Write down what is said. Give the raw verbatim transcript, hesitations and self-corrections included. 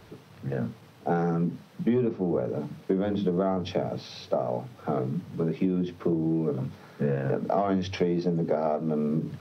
Yeah. Um, beautiful weather. We rented a ranch house style home with a huge pool and yeah. orange trees in the garden and